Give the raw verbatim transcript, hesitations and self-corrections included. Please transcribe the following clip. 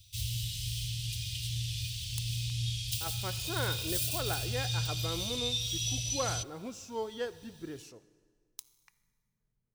Afasa ne kola ye ahabamunu si kuku a na husuo ye bibire so.